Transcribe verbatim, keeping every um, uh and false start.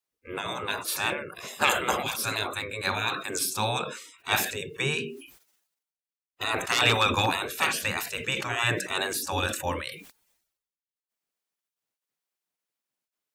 No, not ten. I don't know what suddenly I'm thinking about. Install F T P. And Ali will go and fetch the F T P client and install it for me.